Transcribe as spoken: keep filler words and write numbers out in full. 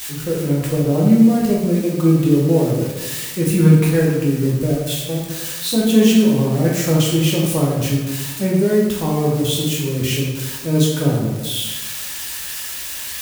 you put on, you might have made a good deal more of it if you had cared to do your best. But such as you are, I trust we shall find you a very tolerable situation as godless.